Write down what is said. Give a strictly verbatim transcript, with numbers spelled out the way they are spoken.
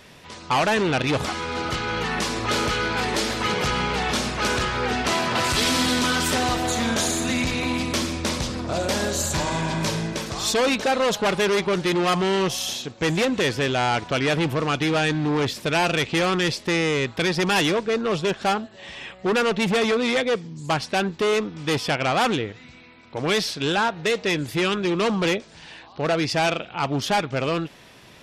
Ahora en La Rioja. Soy Carlos Cuartero y continuamos pendientes de la actualidad informativa en nuestra región este tres de mayo, que nos deja una noticia, yo diría que bastante desagradable, como es la detención de un hombre por avisar, abusar, perdón,